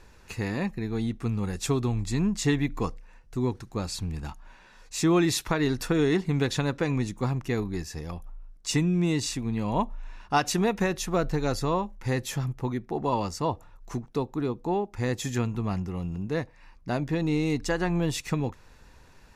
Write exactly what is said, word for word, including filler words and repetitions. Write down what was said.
이렇게 그리고 이쁜 노래 조동진 제비꽃 두 곡 듣고 왔습니다. 시월 이십팔일 토요일 인백션의 백뮤직과 함께하고 계세요. 진미애 씨군요. 아침에 배추밭에 가서 배추 한 포기 뽑아와서 국도 끓였고 배추전도 만들었는데 남편이 짜장면 시켜 먹